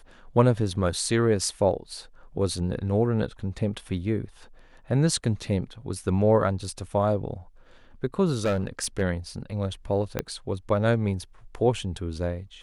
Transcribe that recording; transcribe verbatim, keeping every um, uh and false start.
One of his most serious faults was an inordinate contempt for youth, and this contempt was the more unjustifiable, because his own experience in English politics was by no means proportioned to his age.